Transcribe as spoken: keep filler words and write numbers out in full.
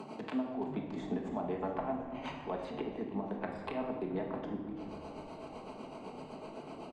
entina covid dix-neuf mandevatany ho antsika eto Madagasikara dia miakatra